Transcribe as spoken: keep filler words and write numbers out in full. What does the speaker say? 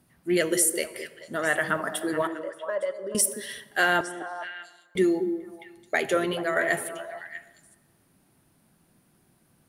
realistic, no matter how much we want it, but at least um, do by joining our F D R.